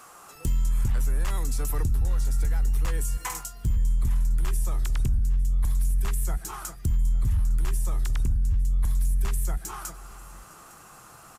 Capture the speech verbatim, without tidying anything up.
S A M just for the Porsche, I still got the place. Bliss up, stick up, bliss up, stick up.